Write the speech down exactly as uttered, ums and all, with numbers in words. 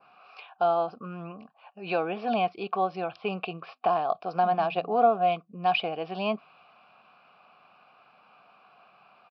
your resilience equals your thinking style. To znamená, že úroveň našej reziliencie